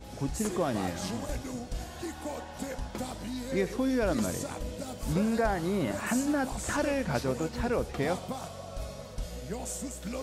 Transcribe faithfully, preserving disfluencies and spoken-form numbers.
고칠 거 아니에요. 이게 소유자란 말이에요. 인간이 한낱 차를 가져도 차를 어떻게 해요?